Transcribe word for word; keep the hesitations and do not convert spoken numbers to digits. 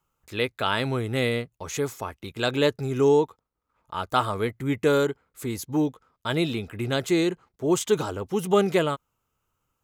फाटले कांय म्हयने अशे फाटीक लागल्यात न्ही लोक, आतां हांवें ट्विटर, फेसबूक आनी लिंक्डइनाचेर पोस्ट घालपूच बंद केलां.